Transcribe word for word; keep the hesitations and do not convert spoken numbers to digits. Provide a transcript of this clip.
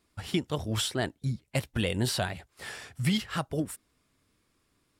forhindre Rusland i at blande sig. Vi har brug for